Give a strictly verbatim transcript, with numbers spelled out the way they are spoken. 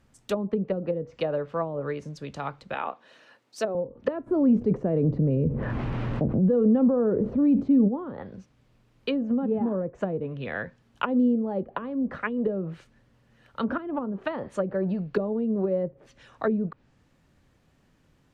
don't think they'll get it together for all the reasons we talked about. So that's the least exciting to me. The number three two one is much yeah. more exciting here. I mean, like, I'm kind of, I'm kind of on the fence. Like, are you going with, are you